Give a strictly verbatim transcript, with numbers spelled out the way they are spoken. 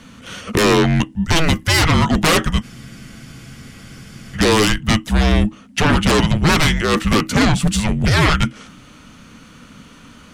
um, in the theater, or back in the guy that threw George out of the wedding after that toast, which is a weird